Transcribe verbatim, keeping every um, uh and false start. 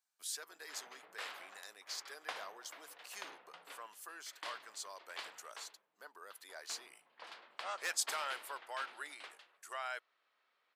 Seven days a week banking and extended hours with Cube from First Arkansas Bank and Trust. Member F D I C. It's time for Bart Reed. Drive.